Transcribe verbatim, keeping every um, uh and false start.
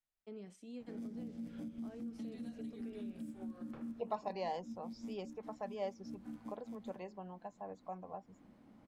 y así, entonces, ay, no sé, siento que ¿Qué pasaría eso? Sí, es que pasaría eso. Si corres mucho riesgo, nunca sabes cuándo vas a estar.